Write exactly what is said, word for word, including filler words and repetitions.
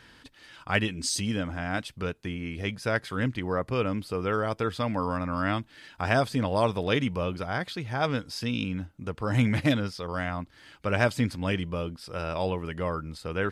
I didn't see them hatch, but the egg sacs are empty where I put them, so they're out there somewhere running around. I have seen a lot of the ladybugs. I actually haven't seen the praying mantis around, but I have seen some ladybugs uh, all over the garden, so they're